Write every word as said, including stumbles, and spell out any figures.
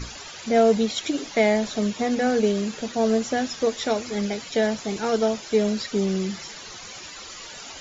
There will be street fairs from Campbell Lane, performances, workshops and lectures, and outdoor film screenings.